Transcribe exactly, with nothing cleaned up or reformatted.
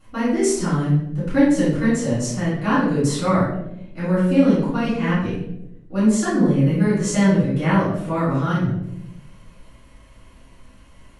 By this time, the prince and princess had got a good start and were feeling quite happy, when suddenly they heard the sound of a gallop far behind them.